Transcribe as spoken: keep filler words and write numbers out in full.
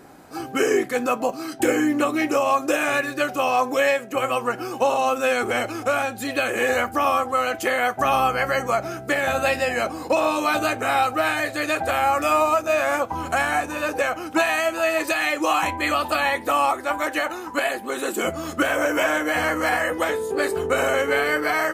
Weak in the ball, ding dong dong, that is their song with joyful ring on their hair, and see the hair from where a cheer from everywhere, feeling the air, oh, as they pound, raising the sound on the hill, and then there, bravely say, white people sing songs of good cheer, Christmas is here, very, very, very, very, Christmas, very, very, very.